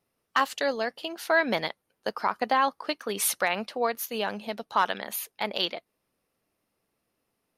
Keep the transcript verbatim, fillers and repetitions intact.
After lurking for a minute, the crocodile quickly sprang towards the young hippopotamus and ate it.